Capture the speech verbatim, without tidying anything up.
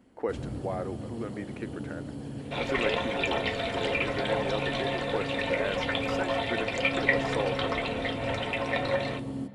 questions wide open. Who's going to be the kick returner? I feel like people, is there any other bigger questions to ask? It's actually pretty, pretty much solved.